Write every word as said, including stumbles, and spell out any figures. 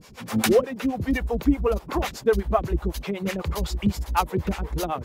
What did you beautiful people across the Republic of Kenya and across East Africa at large?